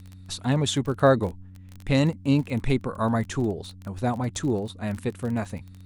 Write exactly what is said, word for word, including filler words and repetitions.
I am a supercargo. Pen, ink, and paper are my tools, and without my tools, I am fit for nothing.